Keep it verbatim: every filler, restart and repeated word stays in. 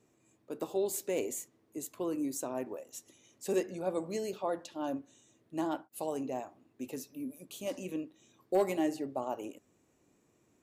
but the whole space is pulling you sideways, so that you have a really hard time not falling down, because you, you can't even organize your body.